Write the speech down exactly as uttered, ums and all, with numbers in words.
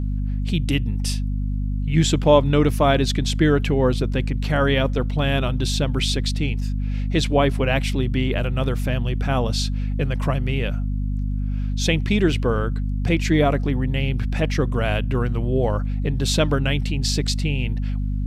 He didn't. Yusupov notified his conspirators that they could carry out their plan on December sixteenth. His wife would actually be at another family palace in the Crimea. Saint Petersburg, patriotically renamed Petrograd during the war, in December nineteen sixteen,